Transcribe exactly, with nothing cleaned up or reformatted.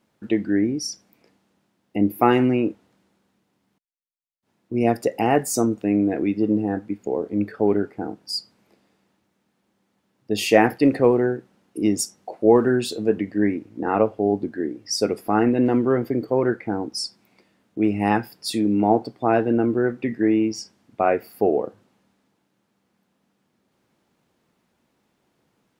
degrees. And finally, we have to add something that we didn't have before, encoder counts. The shaft encoder is quarters of a degree, not a whole degree. So to find the number of encoder counts, we have to multiply the number of degrees by four.